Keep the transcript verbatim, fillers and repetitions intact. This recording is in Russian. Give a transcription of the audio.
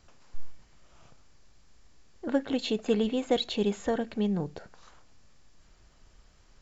выключи телевизор через сорок минут